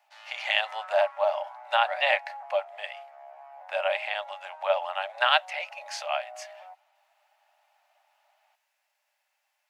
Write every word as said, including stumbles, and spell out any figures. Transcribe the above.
He handled that well. Not right. Nick, but me. That I handled it well, and I'm not taking sides.